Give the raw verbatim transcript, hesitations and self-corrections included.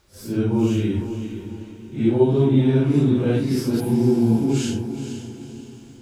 Сын Божий, его дом не вернул и пройти сквозь уши.